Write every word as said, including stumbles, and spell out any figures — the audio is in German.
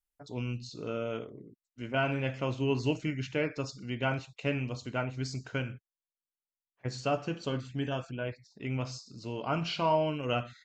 und äh, wir werden in der Klausur so viel gestellt, dass wir gar nicht kennen, was wir gar nicht wissen können. Hättest du da Tipps? Sollte ich mir da vielleicht irgendwas so anschauen oder